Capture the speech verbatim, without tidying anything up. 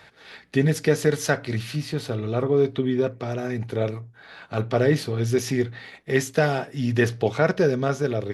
Tienes que hacer sacrificios a lo largo de tu vida para entrar al paraíso. Es decir, esta y despojarte además de la